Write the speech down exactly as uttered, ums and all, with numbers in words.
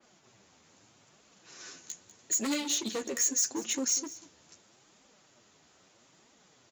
Знаешь, я так соскучился.